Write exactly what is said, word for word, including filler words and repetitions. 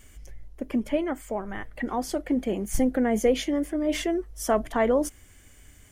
The container format can also contain synchronization information, subtitles,